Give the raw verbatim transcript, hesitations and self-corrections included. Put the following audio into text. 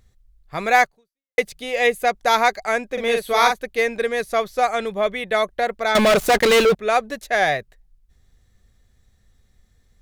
हमरा खुशी अछि कि एहि सप्ताहक अन्तमे स्वास्थ्य केन्द्रमे सबसँ अनुभवी डॉक्टर परामर्शक लेल उपलब्ध छथि।